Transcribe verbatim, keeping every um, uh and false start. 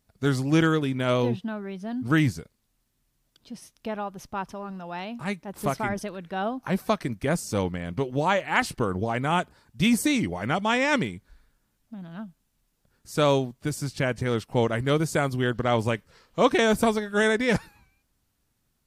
There's literally no... There's no reason? Reason. Just get all the spots along the way? I That's fucking, as far as it would go? I fucking guess so, man. But why Ashburn? Why not D C? Why not Miami? I don't know. So this is Chad Taylor's quote. I know this sounds weird, but I was like, okay, that sounds like a great idea.